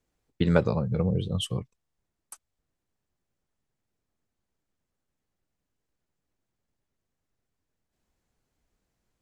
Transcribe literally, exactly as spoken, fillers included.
Bilmeden oynuyorum, o yüzden sordum.